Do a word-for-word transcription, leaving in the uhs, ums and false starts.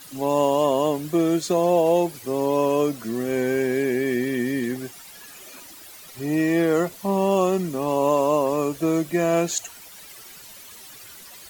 slumbers of the grave. Here another guest